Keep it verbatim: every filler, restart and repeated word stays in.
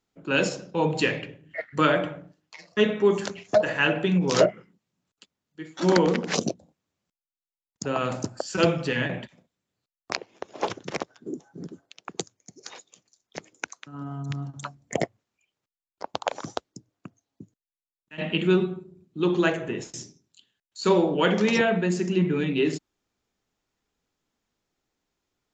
plus object. But I put the helping verb before the subject, uh, and it will look like this. So what we are basically doing is